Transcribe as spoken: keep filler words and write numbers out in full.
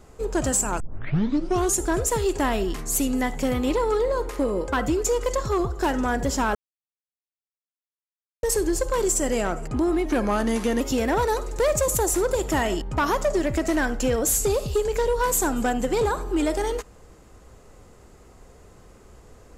කොටසක් පහසුකම් සහිතයි. සින්නක් කර නිරවුල් ලොප්පු. පදිංචියකට හෝ කර්මාන්ත ශාලාවක සුදුසු පරිසරයක්. භූමි ප්‍රමාණය ගැන කියනවා නම් පර්චස් අසූ දෙකයි. පහත දුරකථන අංකය ඔස්සේ හිමිකරු හා සම්බන්ධ වෙලා මිල ගණන්